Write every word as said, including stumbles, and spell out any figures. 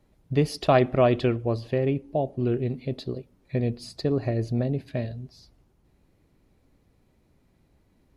This typewriter was very popular in Italy, and it still has many fans.